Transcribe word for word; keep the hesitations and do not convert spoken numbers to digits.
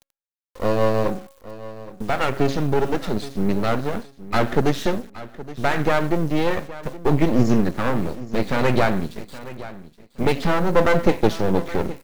Ee, ben arkadaşım barında çalıştım yıllarca. Arkadaşım ben geldim diye o gün izinli, tamam mı? Mekana gelmeyecek. Mekanı da ben tek başıma bakıyorum.